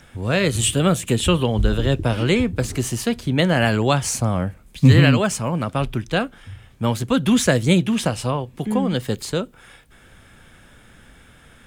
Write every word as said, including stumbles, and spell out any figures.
Oui, justement, c'est quelque chose dont on devrait parler parce que c'est ça qui mène à la loi cent un. Puis mm-hmm. la loi cent un, on en parle tout le temps, mais on ne sait pas d'où ça vient et d'où ça sort. Pourquoi mm. on a fait ça?